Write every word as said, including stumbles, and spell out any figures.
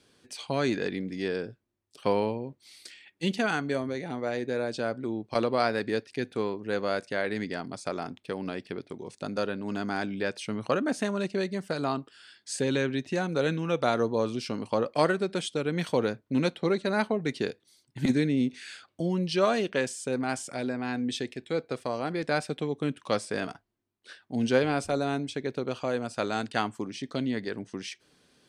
تایی داریم دیگه. خب این که من بیام بگم وحید رجبلوب، حالا با ادبیاتی که تو روایت کردی میگم مثلا که اونایی که به تو گفتن داره نون معلولیتشو میخوره، مثل اینه که بگیم فلان سلبریتی هم داره نون بر و بازوشو میخوره. آره داداش داره میخوره، نون تو رو که نخورده که. میدونی اونجای قصه مسئله من میشه که تو اتفاقا بیای دست تو بکنی تو کاسه من. اونجای مسئله من میشه که تو بخوای مثلا کم فروشی کنی یا گرون فروشی.